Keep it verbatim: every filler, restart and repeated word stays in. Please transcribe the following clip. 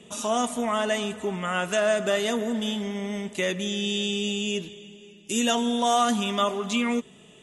خاف عليكم عذاب يوم كبير إلى الله مرجعكم